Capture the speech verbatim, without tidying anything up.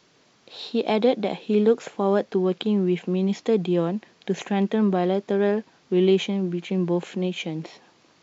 he added that he looks forward to working with Minister Dion to strengthen bilateral relations between both nations.